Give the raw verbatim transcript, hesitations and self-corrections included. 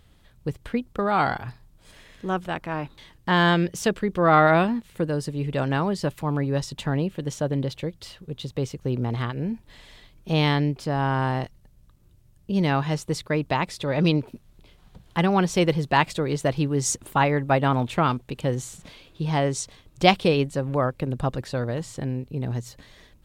with Preet Bharara. Love that guy. Um, so Preet Bharara, for those of you who don't know, is a former U S attorney for the Southern District, which is basically Manhattan. And, uh, you know, has this great backstory. I mean, I don't want to say that his backstory is that he was fired by Donald Trump, because he has decades of work in the public service and, you know, has